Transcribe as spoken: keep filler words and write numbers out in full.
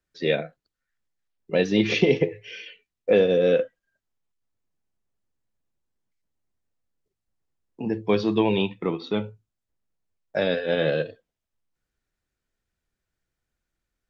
Yeah. Mas enfim, é, depois eu dou um link pra você. É,